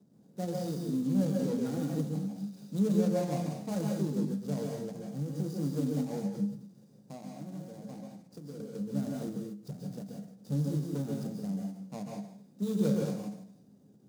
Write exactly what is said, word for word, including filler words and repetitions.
但是里面有哪里不同？你有没有办法快速的知道出来？因为这是一个大问题。好，那怎么办？这个我们现在可以讲一下，程式非常简单。好，第一个。